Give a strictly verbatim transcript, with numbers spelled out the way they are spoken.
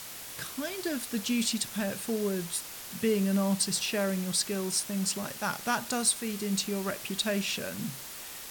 kind of the duty to pay it forward, being an artist, sharing your skills, things like that, that does feed into your reputation.